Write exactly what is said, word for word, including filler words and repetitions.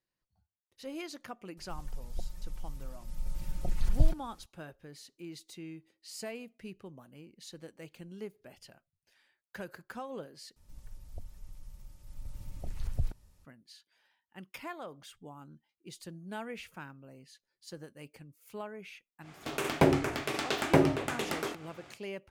So here's a couple examples to ponder on. Walmart's purpose is to save people money so that they can live better. Coca-Cola's difference. And Kellogg's one is to nourish families so that they can flourish and thrive. Our organisation will have a clear